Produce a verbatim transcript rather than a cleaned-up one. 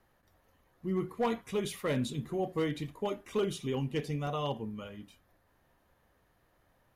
We were quite close friends and cooperated quite closely on getting that album made.